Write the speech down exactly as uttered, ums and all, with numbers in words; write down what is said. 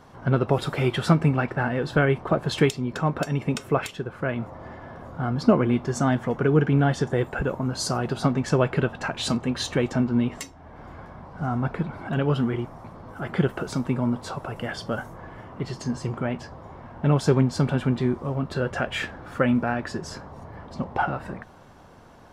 another bottle cage or something like that. It was very quite frustrating. You can't put anything flush to the frame. Um, it's not really a design flaw, but it would have been nice if they had put it on the side of something so I could have attached something straight underneath. Um, I could, and it wasn't really, I could have put something on the top, I guess, but it just didn't seem great. And also when sometimes when do I want to attach frame bags, it's it's not perfect.